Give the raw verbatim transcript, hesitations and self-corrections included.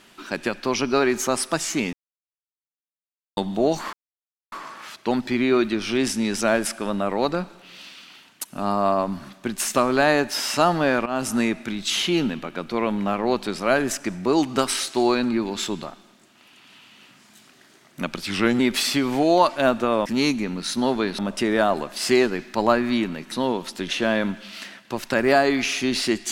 хотя тоже говорится о спасении. Но Бог в том периоде жизни израильского народа представляет самые разные причины, по которым народ израильский был достоин его суда. На протяжении всего этого книги мы снова из материала, всей этой половины, снова встречаем повторяющиеся